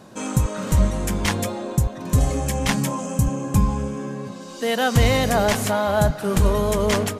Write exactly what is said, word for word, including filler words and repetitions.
तेरा मेरा साथ हो।